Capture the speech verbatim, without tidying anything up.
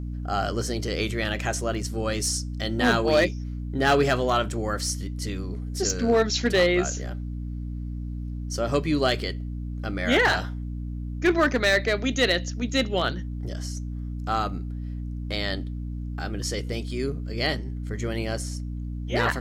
uh, listening to Adriana Casaletti's voice, and now oh we now we have a lot of dwarves to, to just to dwarves for days. About, yeah. So I hope you like it, America. Yeah. Good work, America. We did it. We did one. Yes. Um, and I'm going to say thank you again for joining us. Yeah. Now for